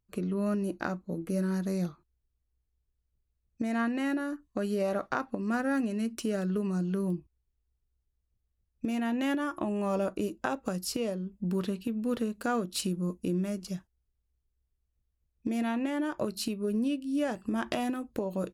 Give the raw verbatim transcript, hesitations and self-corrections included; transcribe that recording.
kilwongo ni apple gin aryo. Min anena oyero apple ma rangine tye alum alum. Min anena ongolo i apple acel bute ki bute ka ocibo i meja. Min anena ocibo nyig yat ma en opoko